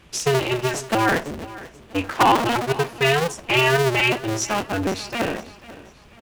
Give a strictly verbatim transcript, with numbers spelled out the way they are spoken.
In his garden, he called on both fields and made himself understood.